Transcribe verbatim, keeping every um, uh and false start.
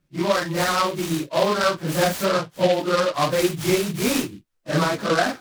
You are now the owner, possessor, holder of a J D. Am I correct?